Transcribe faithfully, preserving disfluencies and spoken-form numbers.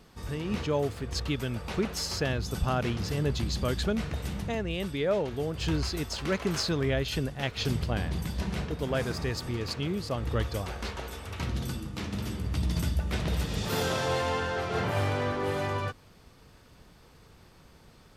Joel Fitzgibbon quits, says the party's energy spokesman, and the N B L launches its Reconciliation Action Plan. With the latest S B S News, I'm Greg Dyett.